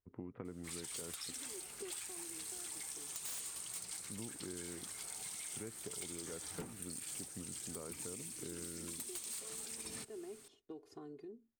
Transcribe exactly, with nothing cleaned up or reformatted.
Bu talebimize karşılık. Bu e, süreç oluyor gerçekten bizim şirketimizin de Ayşe Hanım. E, demek doksan gün?